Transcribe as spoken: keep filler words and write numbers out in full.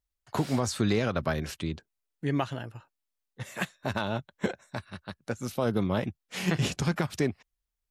Gucken, was für Leere dabei entsteht. Wir machen einfach. Das ist voll gemein. Ich drücke auf den